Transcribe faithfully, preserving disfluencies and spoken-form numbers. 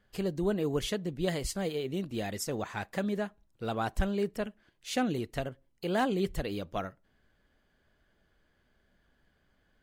kala duwan ee warshadda biyaha isnaay ee idiin diyaarisay waxaa ka mid a labaatan liitar, shan liitar ilaa liitar iyo bar.